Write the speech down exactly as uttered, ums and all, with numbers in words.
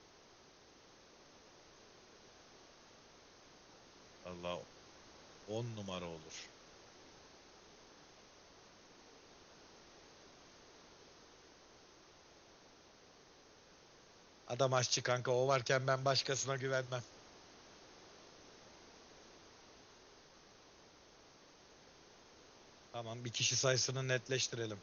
Allah on numara olur. Adam aşçı kanka, o varken ben başkasına güvenmem. Tamam, bir kişi sayısını netleştirelim.